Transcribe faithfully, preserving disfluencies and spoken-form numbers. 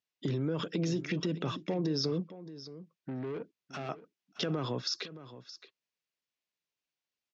Il meurt exécuté par pendaison le à Khabarovsk.